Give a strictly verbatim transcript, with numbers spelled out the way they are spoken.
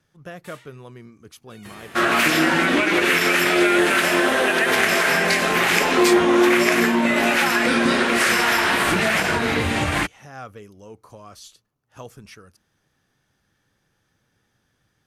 Back up and let me explain my We have a low-cost health insurance.